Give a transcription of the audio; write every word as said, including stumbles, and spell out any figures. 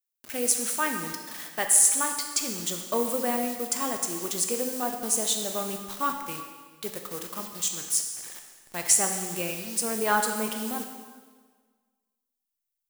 Praise refinement, that slight tinge of overbearing brutality which is given by the possession of only partly difficult accomplishments, by excelling in games or in the art of making money.